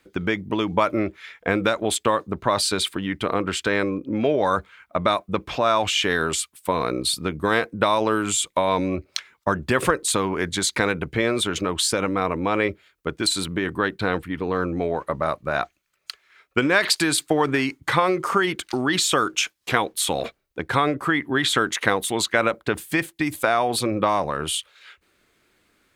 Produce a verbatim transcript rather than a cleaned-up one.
the big blue button, and that will start the process for you to understand more about the Plowshares funds. The grant dollars um, are different, so it just kind of depends. There's no set amount of money, but this is be a great time for you to learn more about that. The next is for the Concrete Research Council. The Concrete Research Council has got up to fifty thousand dollars